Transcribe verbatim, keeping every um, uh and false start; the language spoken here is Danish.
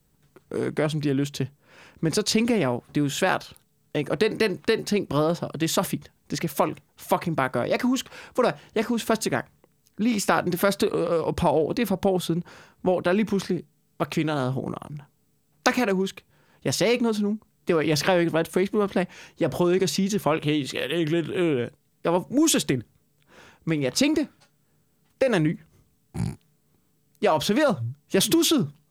øh, gøre, som de har lyst til. Men så tænker jeg jo, det er jo svært, ikke? Og den, den, den ting breder sig, og det er så fint. Det skal folk fucking bare gøre. Jeg kan huske, hvor der, jeg kan huske første gang, lige i starten, det første øh, par år, det er for et par år siden, hvor der lige pludselig var kvinder, der havde hår under armene. Der kan jeg da huske. Jeg sagde ikke noget til nogen. Det var, jeg skrev ikke et Facebook-opslag. Jeg prøvede ikke at sige til folk, hey, skal det ikke lidt... Øh. Jeg var musestille. Men jeg tænkte, den er ny. Jeg observerede. Jeg stussede.